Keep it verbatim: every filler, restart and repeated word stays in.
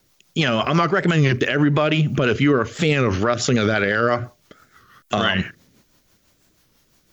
you know, I'm not recommending it to everybody, but if you're a fan of wrestling of that era, um, right.